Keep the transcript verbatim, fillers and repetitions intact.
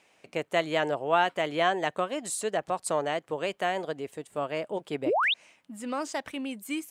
que Taliane Roy. Taliane, la Corée du Sud apporte son aide pour éteindre des feux de forêt au Québec. Dimanche après-midi,